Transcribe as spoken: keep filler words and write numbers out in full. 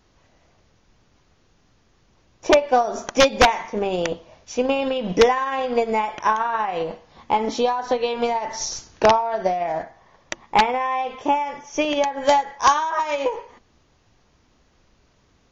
Tickles did that to me. She made me blind in that eye. And she also gave me that scar there. And I can't see out of that eye.